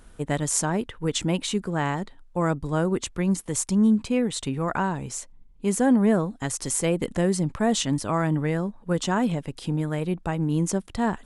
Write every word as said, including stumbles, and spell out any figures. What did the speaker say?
that a sight which makes you glad, or a blow which brings the stinging tears to your eyes, is unreal as to say that those impressions are unreal which I have accumulated by means of touch.